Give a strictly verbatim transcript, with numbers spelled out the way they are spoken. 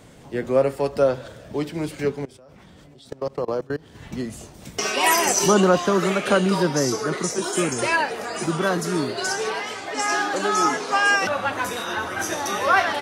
E agora falta oito minutos pro jogo começar. A gente tem lá pra library e é isso. Mano, ela tá usando a camisa, velho, da professora do Brasil.